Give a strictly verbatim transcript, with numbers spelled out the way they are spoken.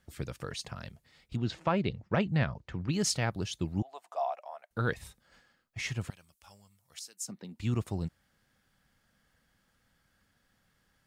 for the first time. He was fighting right now to reestablish the rule of God on earth. I should have read him a poem or said something beautiful and